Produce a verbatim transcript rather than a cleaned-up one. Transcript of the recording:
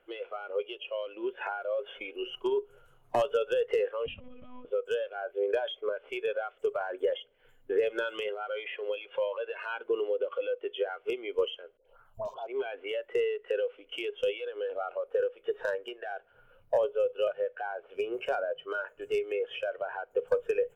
محورهای چالوس، هرات، فیروزکوه، آزادراه تهران شمال و آزادراه قزوین دشت مسیر رفت و برگشت. ضمناً محورهای شمالی فاقد هر گونه مداخلات جوی می باشند. آخرین وضعیت ترافیکی سایر محورها، ترافیک سنگین در آزادراه قزوین، کرج، محدوده مهرشهر و حد فاصله